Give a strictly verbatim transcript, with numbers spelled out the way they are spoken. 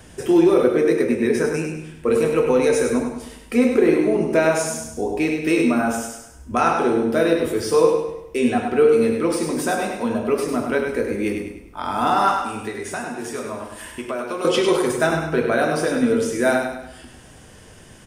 Estudio de repente que te interesa a ti, por ejemplo, podría ser, ¿no? ¿Qué preguntas o qué temas va a preguntar el profesor en, la, en el próximo examen o en la próxima práctica que viene? Ah, interesante, ¿sí o no? Y para todos los chicos que están preparándose en la universidad,